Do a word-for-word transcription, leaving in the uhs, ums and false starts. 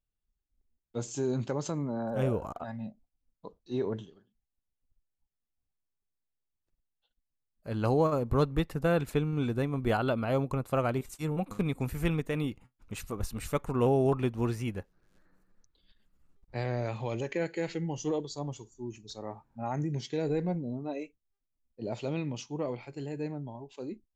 بس انت مثلا ايوه. آه، يعني ايه، قول لي قول لي. اللي هو براد بيت ده الفيلم اللي دايما بيعلق معايا وممكن اتفرج عليه كتير. وممكن يكون في فيلم تاني مش ف... بس مش فاكره، اللي هو وورلد وور زي ده. آه هو ده كده كده فيلم مشهور أوي، بس انا ما شفتوش بصراحه. انا عندي مشكله دايما ان انا ايه، الافلام المشهوره او الحاجات اللي هي دايما معروفه دي